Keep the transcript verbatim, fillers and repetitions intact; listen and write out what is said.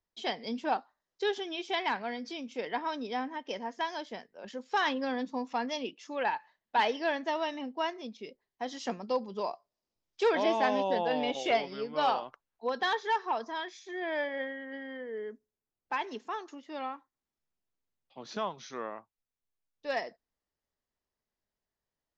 选进去了，就是你选两个人进去，然后你让他给他三个选择，是放一个人从房间里出来，把一个人在外面关进去，还是什么都不做，就是这三个选择里面选一个。哦、我, 我当时好像是把你放出去了，好像是，对。